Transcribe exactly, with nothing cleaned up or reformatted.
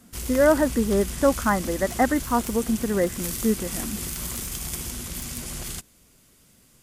The Earl has behaved so kindly that every possible consideration is due to him.